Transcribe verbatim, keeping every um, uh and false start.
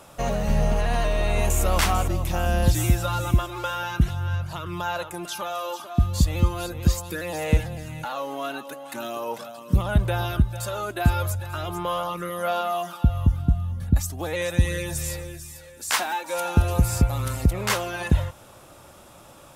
It's so hard because she's all on my mind. I'm out of control. She wanted to stay, I wanted to go. One dime, two dimes, I'm on the roll. That's the way it is. That's how it goes. Uh, you know it.